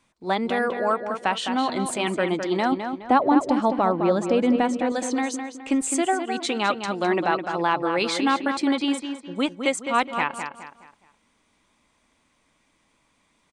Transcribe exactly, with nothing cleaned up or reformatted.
lender or professional in San Bernardino that wants to help our real estate investor listeners, consider reaching out to learn about collaboration opportunities with this podcast.